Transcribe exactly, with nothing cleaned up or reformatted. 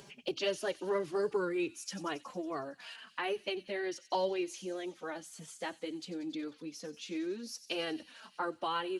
it just like reverberates to my core. I think there is always healing for us to step into and do if we so choose. And our bodies